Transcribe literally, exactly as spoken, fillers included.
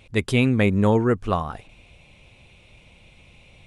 The king made no reply.